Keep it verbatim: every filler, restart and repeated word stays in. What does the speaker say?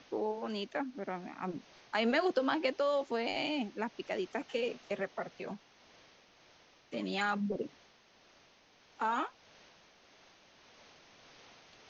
estuvo bonita, pero a mí, a mí me gustó más que todo fue las picaditas que, que repartió. Tenía hambre. Ah,